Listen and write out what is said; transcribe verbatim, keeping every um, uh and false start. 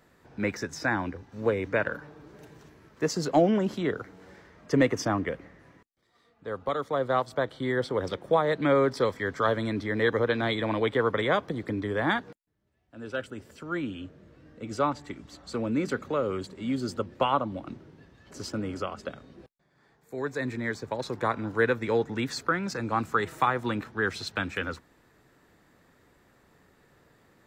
makes it sound way better. This is only here to make it sound good. There are butterfly valves back here, so it has a quiet mode. So if you're driving into your neighborhood at night, you don't want to wake everybody up, you can do that. And there's actually three exhaust tubes. So when these are closed, it uses the bottom one to send the exhaust out. Ford's engineers have also gotten rid of the old leaf springs and gone for a five-link rear suspension as well.